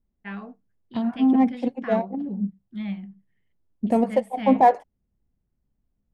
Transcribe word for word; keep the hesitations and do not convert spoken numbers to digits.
tal, e Ah, técnicas que de legal. palco. É, e Então se você der tem certo, contato.